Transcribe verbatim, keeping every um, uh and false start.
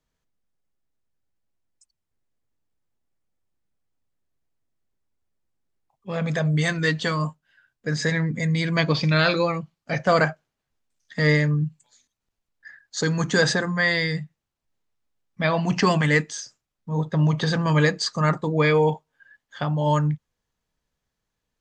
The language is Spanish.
O a mí también, de hecho, pensé en, en irme a cocinar algo a esta hora. Eh, Soy mucho de hacerme, me hago muchos omelets. Me gusta mucho hacerme omelets con harto huevo, jamón.